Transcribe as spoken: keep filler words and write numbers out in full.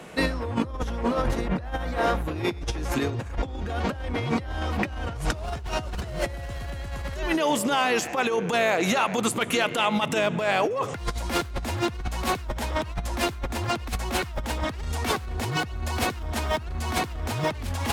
Умножил, но тебя я вычислил. Угадай меня в гороскопе. Ты меня узнаешь по любе. Я буду с пакетом АТБ. Ух!